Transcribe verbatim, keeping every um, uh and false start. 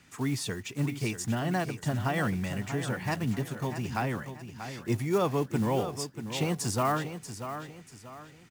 Research indicates nine out of ten hiring managers are having difficulty hiring. If you have open roles, chances are